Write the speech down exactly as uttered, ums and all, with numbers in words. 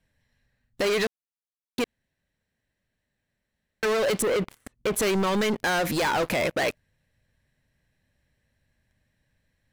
that you're just, it's it's it's a moment of, yeah, okay, like,